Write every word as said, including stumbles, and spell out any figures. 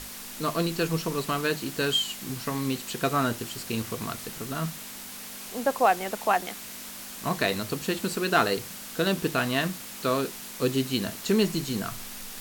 no oni też muszą rozmawiać i też muszą mieć przekazane te wszystkie informacje, prawda? Dokładnie, dokładnie. Okej, okay, no to przejdźmy sobie dalej. Kolejne pytanie to o dziedzinę. Czym jest dziedzina?